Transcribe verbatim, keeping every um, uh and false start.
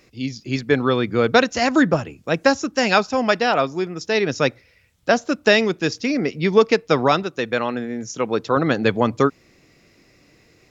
he's he's been really good. But it's everybody. Like, that's the thing. I was telling my dad, I was leaving the stadium. It's like, that's the thing with this team. You look at the run that they've been on in the N C double A tournament, and they've won thirteen.